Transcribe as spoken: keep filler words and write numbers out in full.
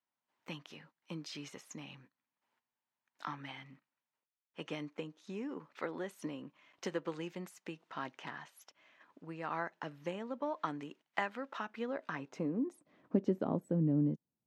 Thank you in Jesus' name. Amen. Again, thank you for listening to the Believe and Speak podcast. We are available on the ever-popular iTunes, which is also known as